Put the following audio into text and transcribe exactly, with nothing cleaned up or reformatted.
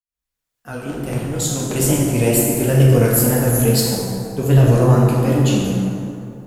All'interno sono presenti resti della decorazione ad affresco, dove lavorò anche Perugino.